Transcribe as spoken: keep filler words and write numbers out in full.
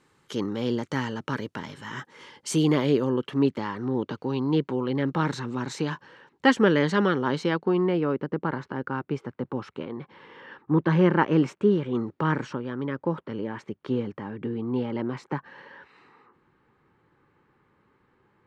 Kin meillä täällä pari päivää. Siinä ei ollut mitään muuta kuin nipullinen parsanvarsia, täsmälleen samanlaisia kuin ne, joita te parasta aikaa pistätte poskeenne. Mutta herra Elstirin parsoja minä kohteliaasti kieltäydyin nielemästä.